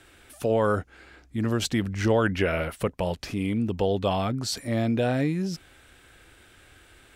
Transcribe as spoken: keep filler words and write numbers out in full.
for University of Georgia football team, the Bulldogs, and uh, he's